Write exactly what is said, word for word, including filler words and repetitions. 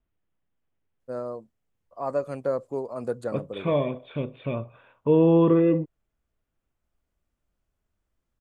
अ, आधा घंटा आपको अंदर जाना अच्छा पड़ेगा। अच्छा अच्छा। और